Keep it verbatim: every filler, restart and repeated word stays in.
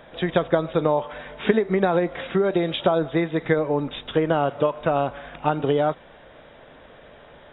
Natürlich das Ganze noch Philipp Minarik für den Stall Seseke und Trainer Doktor Andreas.